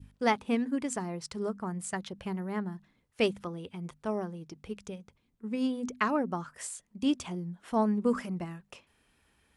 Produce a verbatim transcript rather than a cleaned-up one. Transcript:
Let him who desires to look on such a panorama, faithfully and thoroughly depicted, read Auerbach's Die Thelm von Buchenberg.